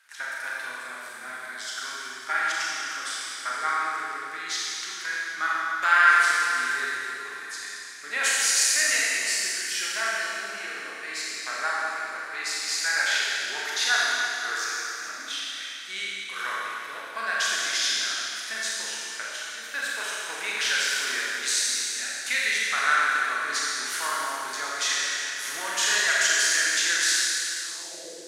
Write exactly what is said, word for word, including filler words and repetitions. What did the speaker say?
traktatowa wymaga zgody państw członkowskich. Parlament Europejski tutaj ma bardzo niewiele do powiedzenia. Ponieważ w systemie instytucjonalnym Unii Europejskiej Parlament Europejski stara się łokciami rozetknąć i robi to ponad czterdzieści lat. W ten sposób pracuje, w ten sposób powiększa swoje istnienie. Kiedyś Parlament Europejski był formą, powiedziałby się, włączenia przedstawicielstw